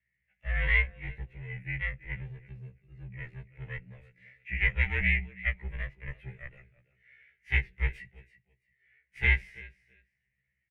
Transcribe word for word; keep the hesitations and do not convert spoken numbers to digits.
Ale je to vina zobraz zodpovednosť. Čiže hovorím, ako v nás pracuje Adam. Cez pocit. Cez